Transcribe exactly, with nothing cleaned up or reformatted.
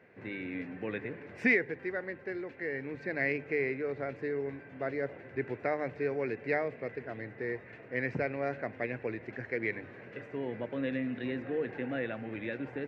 de boletín. Sí, efectivamente es lo que denuncian ahí, que ellos han sido, varios diputados han sido boleteados prácticamente en estas nuevas campañas políticas que vienen. ¿Esto va a poner en riesgo el tema de la movilidad de ustedes?